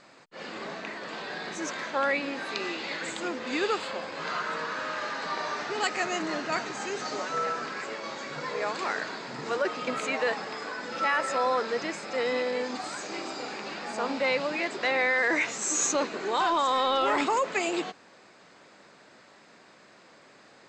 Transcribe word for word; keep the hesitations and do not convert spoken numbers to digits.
This is crazy. It's so beautiful. I feel like I'm in the Doctor Seuss book. We are. But look, you can see the castle in the distance. Someday we'll get there. So long. We're hoping.